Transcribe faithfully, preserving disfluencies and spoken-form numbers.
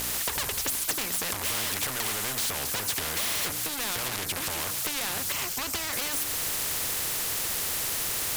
Right, you come in with an insult, that's good. Yeah. That'll get you far. Yeah. Well, there is...